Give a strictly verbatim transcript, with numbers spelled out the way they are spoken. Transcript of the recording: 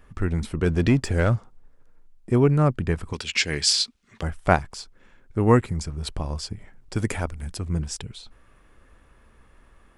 prudence forbid the detail, it would not be difficult to trace, by facts, the workings of this policy to the cabinets of ministers.